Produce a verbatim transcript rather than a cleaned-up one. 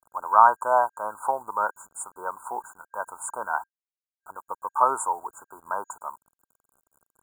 When arrived there, they informed the merchants of the unfortunate death of Skinner, and of the proposal which had been made to them.